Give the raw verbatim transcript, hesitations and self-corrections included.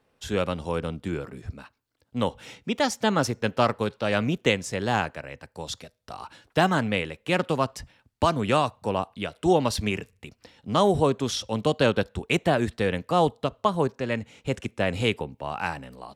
syövänhoidon työryhmä. No, mitäs tämä sitten tarkoittaa ja miten se lääkäreitä koskettaa? Tämän meille kertovat Panu Jaakkola ja Tuomas Mirtti. Nauhoitus on toteutettu etäyhteyden kautta. Pahoittelen hetkittäin heikompaa äänenlaatua.